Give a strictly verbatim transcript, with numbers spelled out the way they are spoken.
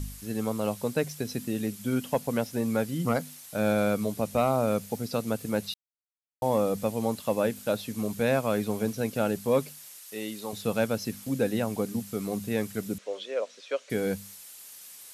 éléments dans leur contexte. C'était les deux, trois premières années de ma vie. Ouais. Euh, mon papa, euh, professeur de mathématiques, euh, pas vraiment de travail, prêt à suivre mon père. Ils ont vingt-cinq ans à l'époque et ils ont ce rêve assez fou d'aller en Guadeloupe monter un club de plongée. Alors c'est sûr que